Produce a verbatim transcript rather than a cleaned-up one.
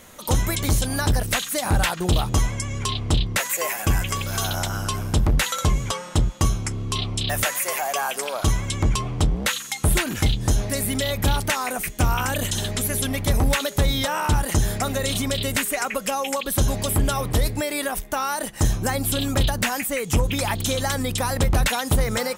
Competition ना कर, फट से हरा दूंगा, फट से हरा दूंगा, मैं फट से हरा दूंगा। सुन तेजी में गाता रफ्तार, उसे सुन के हुआ मैं तैयार, अंग्रेजी में तेजी से अब गाऊं, अब सबको सुनाओ देख मेरी रफ्तार। लाइन सुन बेटा ध्यान से, जो भी अकेला निकाल बेटा कान से, मैंने